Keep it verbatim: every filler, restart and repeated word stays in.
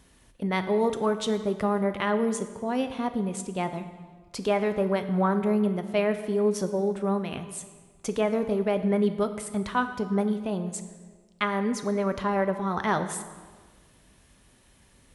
In that old orchard they garnered hours of quiet happiness together. Together they went wandering in the fair fields of old romance. Together they read many books and talked of many things. And when they were tired of all else,